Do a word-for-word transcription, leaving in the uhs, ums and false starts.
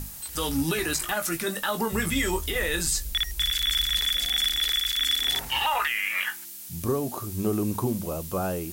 The latest African album review is Loading. Broke Nolumkumbwa by